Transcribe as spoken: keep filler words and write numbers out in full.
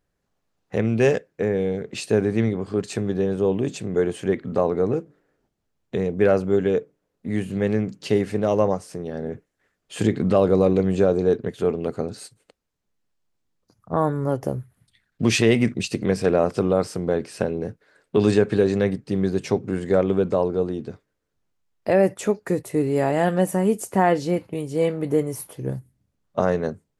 Hem de e, işte dediğim gibi hırçın bir deniz olduğu için böyle sürekli dalgalı. E, biraz böyle yüzmenin keyfini alamazsın yani. Sürekli dalgalarla mücadele etmek zorunda kalırsın. Anladım. Bu şeye gitmiştik mesela, hatırlarsın belki senle. Ilıca plajına gittiğimizde çok rüzgarlı ve dalgalıydı. Evet, çok kötüydü ya. Yani mesela hiç tercih etmeyeceğim bir deniz türü. Aynen.